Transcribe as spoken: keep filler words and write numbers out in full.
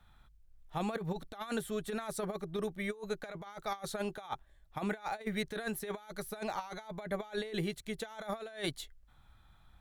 हमर भुगतान सूचनासभक दुरुपयोग करबाक आशंका हमरा एहि वितरण सेवाक सङ्ग आगाँ बढ़बा लेल हिचकिचा रहल अछि।